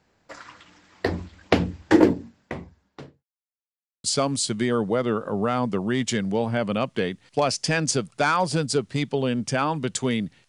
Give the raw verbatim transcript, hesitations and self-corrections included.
Some severe weather around the region. We'll have an update. Plus, tens of thousands of people in town between